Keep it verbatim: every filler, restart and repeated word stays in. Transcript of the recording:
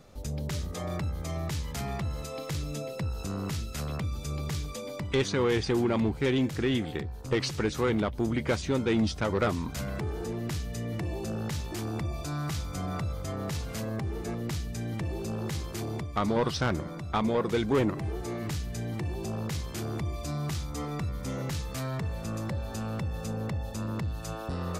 S O S una mujer increíble, expresó en la publicación de Instagram. Amor sano, amor del bueno.